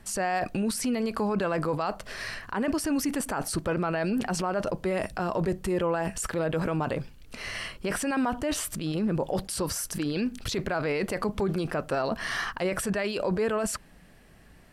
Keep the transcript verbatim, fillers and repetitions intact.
se musí na někoho delegovat, anebo se musíte stát Supermanem a zvládat obě, obě ty role skvěle dohromady. Jak se na mateřství nebo otcovství připravit jako podnikatel a jak se dají obě role